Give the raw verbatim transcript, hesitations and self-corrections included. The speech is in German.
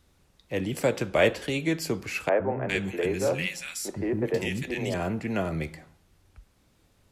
Er lieferte Beiträge zur Beschreibung eines Lasers mit Hilfe der nichtlinearen Dynamik.